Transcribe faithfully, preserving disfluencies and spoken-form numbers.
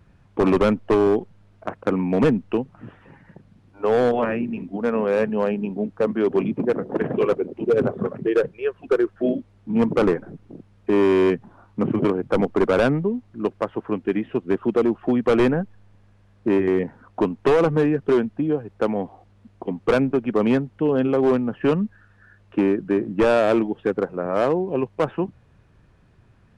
Por lo tanto, hasta el momento no hay ninguna novedad, no hay ningún cambio de política respecto a la apertura de las fronteras, ni en Futarefú ni en Palena. Eh, nosotros estamos preparando los pasos fronterizos de Futarefú y Palena eh, con todas las medidas preventivas. Estamos comprando equipamiento en la gobernación, que de, ya algo se ha trasladado a los pasos,